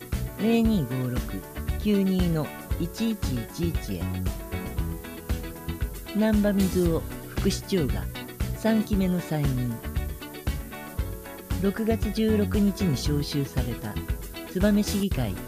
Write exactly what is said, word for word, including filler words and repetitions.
ゼロにーごーろく きゅうにー のいちいちいちいち へ。難波水夫副市長がさんきめの再任。ろくがつじゅうろくにちに召集された燕市議会